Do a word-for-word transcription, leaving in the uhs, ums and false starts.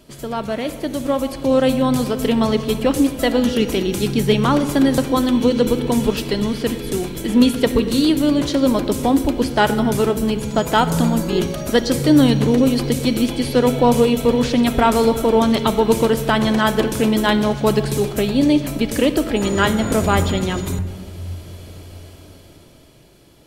З села Берестя Дубровицького району затримали п'ятьох місцевих жителів, які займалися незаконним видобутком бурштину-сирцю. З місця події вилучили мотопомпу кустарного виробництва та автомобіль. За частиною другою статті двісті сорок «Порушення правил охорони або використання надр» Кримінального кодексу України відкрито кримінальне провадження.